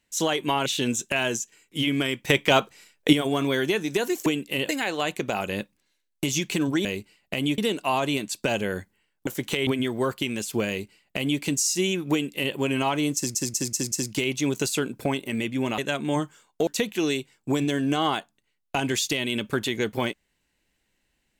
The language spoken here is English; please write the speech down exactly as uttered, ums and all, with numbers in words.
slight modifications as you may pick up, you know, one way or the other. The other thing, thing I like about it is you can read and you get an audience better when you're working this way. And you can see when when an audience is, is, is, is engaging with a certain point and maybe you want to that more, or particularly when they're not understanding a particular point.